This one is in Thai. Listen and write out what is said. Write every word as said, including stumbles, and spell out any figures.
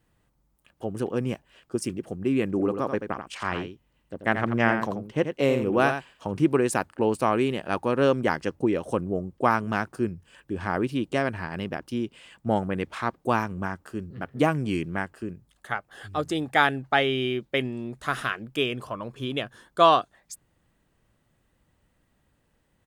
ผมรู้สึกเออเนี่ยคือสิ่งที่ผมได้เรียนรู้แล้วก็ไปปรับใช้กับการทำงานของเท็ดเองหรือว่าของที่บริษัท Grow Story เนี่ยเราก็เริ่มอยากจะคุยกับคนวงกว้างมากขึ้นหรือหาวิธีแก้ปัญหาในแบบที่มองไปในภาพกว้างมากขึ้นแบบยั่งยืนมากขึ้นครับเอาจริงการไปเป็นทหารเกณฑ์ของน้องพีเนี่ยก็